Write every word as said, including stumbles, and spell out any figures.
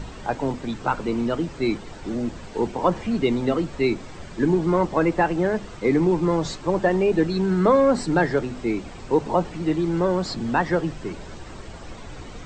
accompli par des minorités ou au profit des minorités. Le mouvement prolétarien est le mouvement spontané de l'immense majorité, au profit de l'immense majorité.